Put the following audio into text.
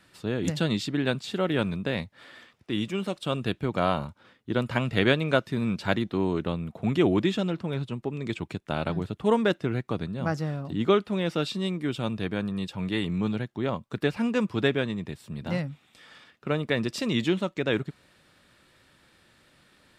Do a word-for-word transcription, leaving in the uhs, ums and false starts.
네. 이천이십일 년 칠월이었는데 그때 이준석 전 대표가 이런 당 대변인 같은 자리도 이런 공개 오디션을 통해서 좀 뽑는 게 좋겠다라고 해서 토론 배틀을 했거든요. 맞아요. 이걸 통해서 신인규 전 대변인이 정계에 입문을 했고요. 그때 상근 부대변인이 됐습니다. 네. 그러니까 이제 친 이준석계다 이렇게